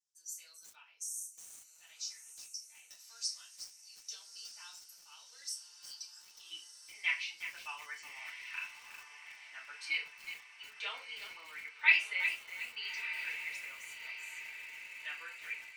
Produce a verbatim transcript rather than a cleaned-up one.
of sales advice that I shared with you today. The first one, you don't need thousands of followers. You need to create connections with the followers you already have. Number two, you don't need to lower your prices. You need to improve your sales skills. Number three,